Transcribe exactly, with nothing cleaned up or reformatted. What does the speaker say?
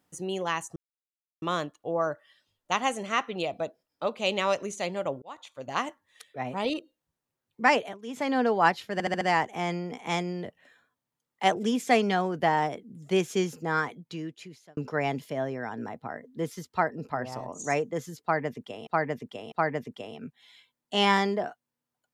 me last month, or that hasn't happened yet, but okay, now at least I know to watch for that. Right. Right? Right. At least I know to watch for that, that and and at least I know that this is not due to some grand failure on my part. This is part and parcel, yes. right? This is part of the game, part of the game, part of the game. And